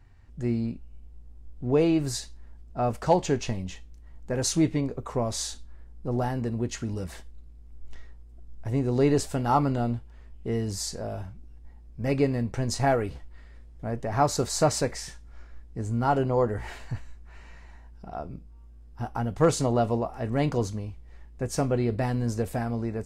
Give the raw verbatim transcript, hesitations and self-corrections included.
the waves of culture change that are sweeping across the land in which we live. I think the latest phenomenon is uh, Meghan and Prince Harry. Right? The House of Sussex is not in order. um, on a personal level, it rankles me that somebody abandons their family, that